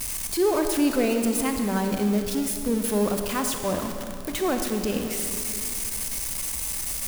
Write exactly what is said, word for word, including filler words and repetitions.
Two or three grains of santonine in a teaspoonful of castor oil for two or three days.